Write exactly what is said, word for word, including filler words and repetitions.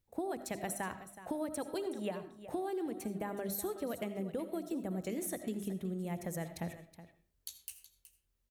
kowace ƙasa, ko wata ƙungiya, ko wani mutum damar soke waɗannan dokokin da Majalisar Ɗinkin Duniya ta zartar.